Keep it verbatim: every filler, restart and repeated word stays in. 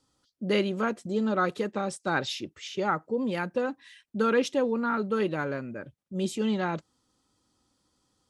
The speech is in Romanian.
derivat din racheta Starship. Și acum, iată, dorește un al doilea lander. Misiunile ar